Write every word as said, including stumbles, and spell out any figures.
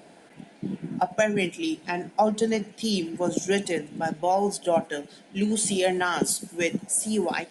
Apparently, an alternate theme was written by Ball's daughter Lucy Arnaz with C Y